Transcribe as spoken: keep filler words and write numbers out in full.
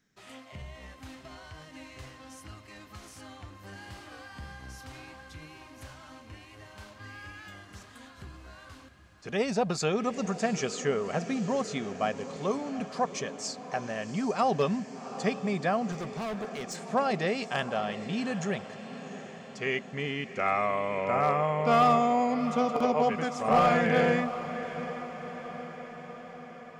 Today's episode of The Pretentious Show has been brought to you by the Cloned Crotchets and their new album, Take Me Down to the Pub, It's Friday and I Need a Drink. Take me down, down, down to the pub, it's Friday.